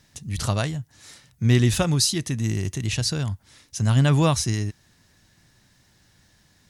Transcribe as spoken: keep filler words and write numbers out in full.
du travail. Mais les femmes aussi étaient des, étaient des chasseurs. Ça n'a rien à voir. C'est...